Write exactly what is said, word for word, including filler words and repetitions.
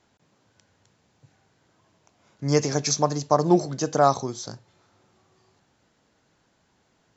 нет я хочу смотреть порнуху где трахаются